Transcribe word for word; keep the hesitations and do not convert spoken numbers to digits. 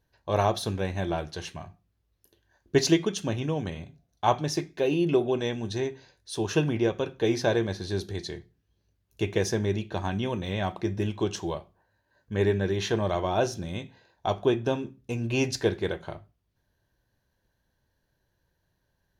और आप सुन रहे हैं लाल चश्मा। पिछले कुछ महीनों में आप में से कई लोगों ने मुझे सोशल मीडिया पर कई सारे मैसेजेस भेजे कि कैसे मेरी कहानियों ने आपके दिल को छुआ, मेरे नरेशन और आवाज़ ने आपको एकदम एंगेज करके रखा।